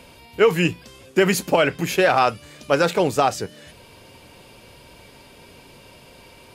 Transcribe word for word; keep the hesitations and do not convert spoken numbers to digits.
Eu vi. Teve spoiler, puxei errado. Mas acho que é um Zacian.